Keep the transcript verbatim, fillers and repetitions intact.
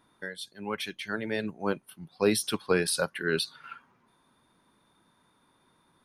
in which a journeyman went from place to place after his